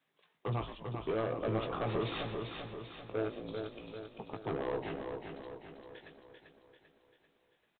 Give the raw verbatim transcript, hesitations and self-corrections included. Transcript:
einfach, einfach, ja, einfach krass ist. Ähm, guck mal auf.